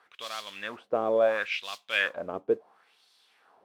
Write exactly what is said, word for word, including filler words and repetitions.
ktorá vám neustále šlape na pety